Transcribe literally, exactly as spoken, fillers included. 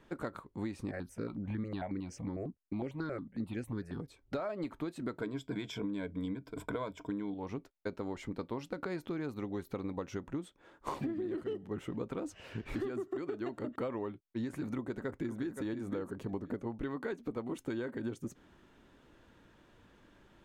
как выясняется, для меня, мне самому, можно интересного делать. Да, никто тебя, конечно, вечером не обнимет, в кроваточку не уложит. Это, в общем-то, тоже такая история. С другой стороны, большой плюс. У меня как бы большой матрас, и я сплю на него как король. Если вдруг это как-то изменится, я не знаю, как я буду к этому привыкать, потому что я, конечно,